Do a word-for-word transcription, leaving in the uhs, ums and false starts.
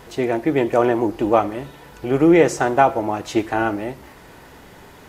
အခြေခံပြုပြင်ပြောင်းလဲမှုတူရမယ်လူတို့ရဲ့စံတပေါ်မှာအခြေခံရမယ်